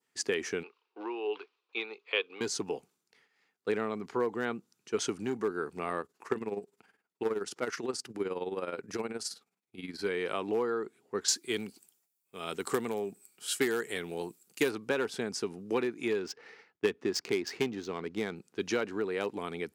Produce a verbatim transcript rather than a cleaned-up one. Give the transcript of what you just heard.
station ruled inadmissible. Later on in the program, Joseph Neuberger, our criminal lawyer specialist, will uh, join us. He's a, a lawyer, works in uh, the criminal sphere, and will give us a better sense of what it is that this case hinges on. Again, the judge really outlining it